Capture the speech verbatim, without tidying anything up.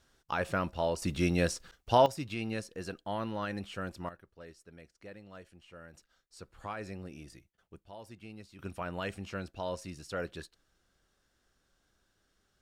I found Policy Genius. Policy Genius is an online insurance marketplace that makes getting life insurance surprisingly easy. With Policy Genius, you can find life insurance policies that start at just